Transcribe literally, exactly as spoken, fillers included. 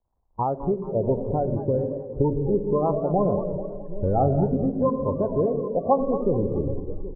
আৰ্থিক অৱস্থাৰ বিষয়ে সোধ পোছ কৰাৰ সময়ত ৰাজনীতিবিদজন সঁচাকৈয়ে অসন্তুষ্ট হৈছিল।